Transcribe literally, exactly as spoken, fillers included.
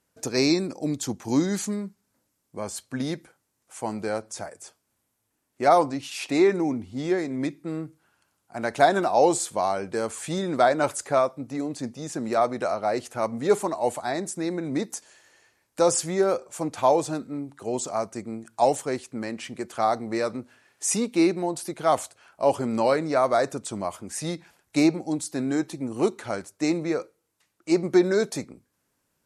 drehen, um zu prüfen, was blieb von der Zeit. Ja, und ich stehe nun hier inmitten einer kleinen Auswahl der vielen Weihnachtskarten, die uns in diesem Jahr wieder erreicht haben. Wir von Auf eins nehmen mit, dass wir von tausenden großartigen, aufrechten Menschen getragen werden. Sie geben uns die Kraft, auch im neuen Jahr weiterzumachen. Sie geben uns den nötigen Rückhalt, den wir eben benötigen.